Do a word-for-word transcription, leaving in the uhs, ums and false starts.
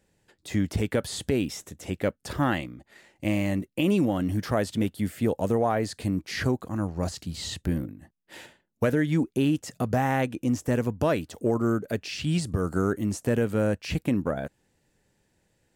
to take up space, to take up time. And anyone who tries to make you feel otherwise can choke on a rusty spoon. Whether you ate a bag instead of a bite, ordered a cheeseburger instead of a chicken breast,